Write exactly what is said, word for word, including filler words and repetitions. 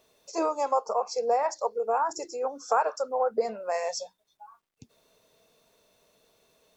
Ynskriuwingen moatte op syn lêst op de woansdeitejûn foar it toernoai binnen wêze.